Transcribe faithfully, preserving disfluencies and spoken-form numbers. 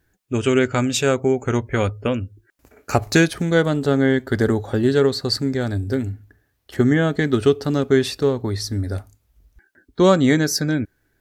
노조를 감시하고 괴롭혀왔던 갑질 총괄반장을 그대로 관리자로서 승계하는 등 교묘하게 노조 탄압을 시도하고 있습니다. 또한 이엔에스는